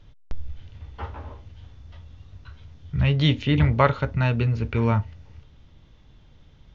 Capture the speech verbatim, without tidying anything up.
найди фильм бархатная бензопила